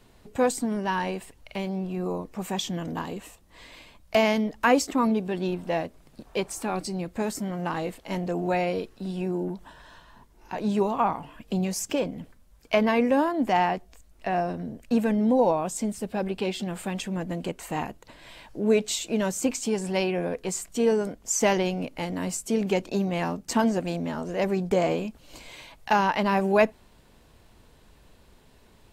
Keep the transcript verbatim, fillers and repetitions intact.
personal life and your professional life. And I strongly believe that it starts in your personal life and the way you, uh, you are in your skin. And I learned that um, even more since the publication of French Women Don't Get Fat, which, you know, six years later is still selling, and I still get email, tons of emails every day. Uh, and I have web